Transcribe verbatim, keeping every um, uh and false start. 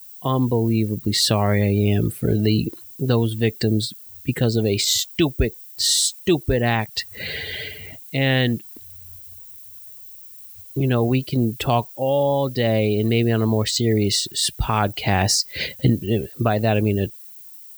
unbelievably sorry I am for the those victims because of a stupid, stupid act. And, you know, we can talk all day and maybe on a more serious podcast. And by that, I mean a